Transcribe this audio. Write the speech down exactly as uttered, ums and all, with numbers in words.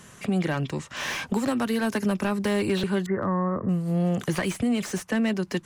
migrantów. Główna bariera tak naprawdę, jeżeli chodzi o mm, zaistnienie w systemie, dotyczy